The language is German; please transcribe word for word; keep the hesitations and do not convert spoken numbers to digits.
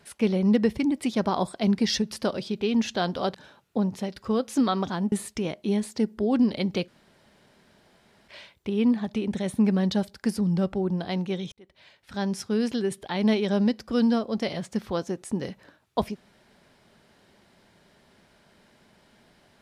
Das Gelände befindet sich aber auch ein geschützter Orchideenstandort und seit kurzem am Rand ist der erste Boden entdeckt. Den hat die Interessengemeinschaft Gesunder Boden eingerichtet. Franz Rösel ist einer ihrer Mitgründer und der erste Vorsitzende. Offiziell